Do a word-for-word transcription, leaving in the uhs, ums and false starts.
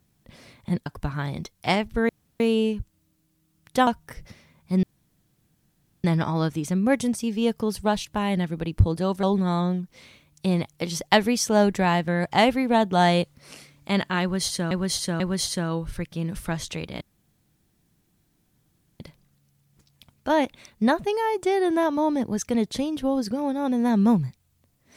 and duck behind every duck, and then all of these emergency vehicles rushed by and everybody pulled over along, and just every slow driver, every red light, and I was so I was so I was so freaking frustrated. But nothing I did in that moment was going to change what was going on in that moment.